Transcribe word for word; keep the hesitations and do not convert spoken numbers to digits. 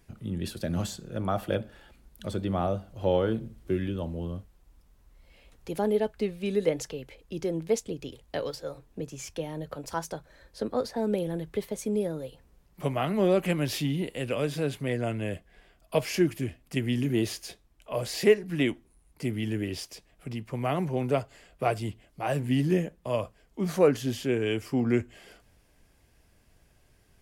i en vis forstand også er meget fladt, og så de meget høje, bølgede områder. Det var netop det vilde landskab i den vestlige del af Odsherred, med de skærende kontraster, som Odsherredmalerne blev fascineret af. På mange måder kan man sige, at Odsherredsmalerne opsøgte det vilde vest, og selv blev det vilde vest. Fordi på mange punkter var de meget vilde og udfoldelsesfulde.